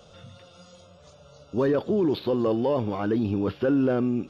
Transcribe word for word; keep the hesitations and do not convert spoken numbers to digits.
ويقول صلى الله عليه وسلم: